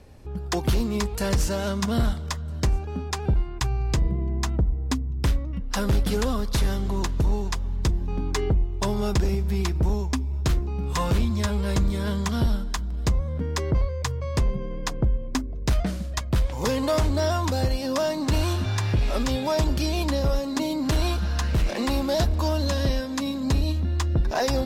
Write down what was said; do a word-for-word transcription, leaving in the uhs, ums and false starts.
ukinitazama amikiro changu boo, oh my baby boo, hoi nyanga nyanga. Wendo nambari wani, ami wengine wanini, animekula ya mini, ayo